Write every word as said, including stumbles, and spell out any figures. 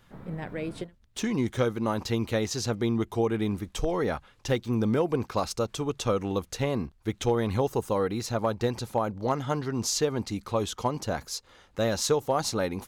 in that region. Two new COVID nineteen cases have been recorded in Victoria, taking the Melbourne cluster to a total of ten. Victorian health authorities have identified one hundred seventy close contacts. They are self-isolating